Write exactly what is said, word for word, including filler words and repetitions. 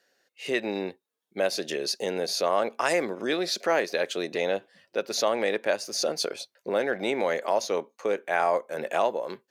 hidden messages in this song. I am really surprised, actually, Dana, that the song made it past the censors. Leonard Nimoy also put out an album